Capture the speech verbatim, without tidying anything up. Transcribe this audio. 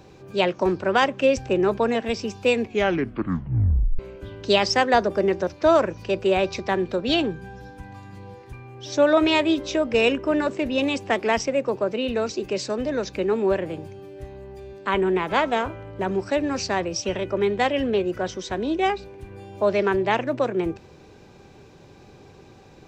Y al comprobar que este no pone resistencia, le pregunto: ¿qué has hablado con el doctor? ¿Qué te ha hecho tanto bien? Solo me ha dicho que él conoce bien esta clase de cocodrilos y que son de los que no muerden. Anonadada, la mujer no sabe si recomendar el médico a sus amigas o demandarlo por mentira.